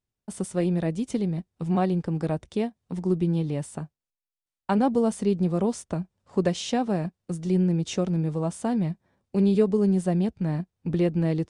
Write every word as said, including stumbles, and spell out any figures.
со своими родителями в маленьком городке в глубине леса. Она была среднего роста, худощавая, с длинными черными волосами, у нее было незаметное, бледное лицо.